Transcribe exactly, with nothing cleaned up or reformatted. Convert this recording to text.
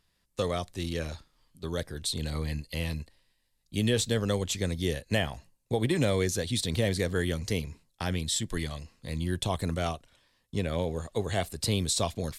throw out the uh, the records, you know, and, and you just never know what you're going to get. Now, what we do know is that Houston Academy's got a very young team. I mean, super young. And you're talking about, you know, over over half the team is sophomore